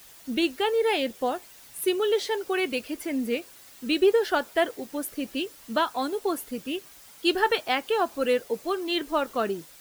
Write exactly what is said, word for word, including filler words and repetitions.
বিজ্ঞানীরা এরপর সিমুলেশন করে দেখেছেন যে বিবিধ সত্তার উপস্থিতি বা অনুপস্থিতি কিভাবে একে অপরের ওপর নির্ভর করে।